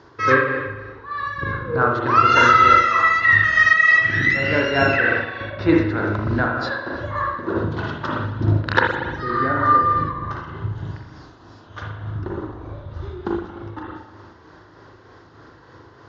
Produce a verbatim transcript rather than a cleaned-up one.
Now it's going to put something here. There goes the answer. Kids are trying to be nuts. There we go.